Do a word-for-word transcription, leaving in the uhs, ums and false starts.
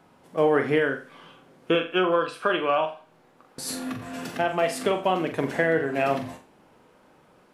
over here, it, it works pretty well. I have my scope on the comparator now.